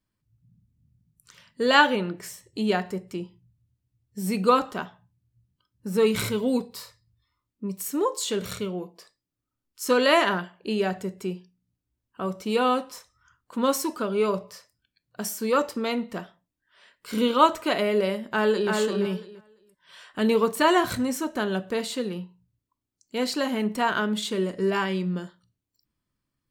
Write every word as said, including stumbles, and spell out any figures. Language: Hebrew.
לרינקס, אייתתי. זיגוטה. זוהי חירות. מצמוץ של חירות. צולע, אייתתי. האותיות, כמו סוכריות, עשויות מנטה. קרירות כאלה על לשוני. אני רוצה להכניס אותן לפה שלי. יש להן טעם של ליים.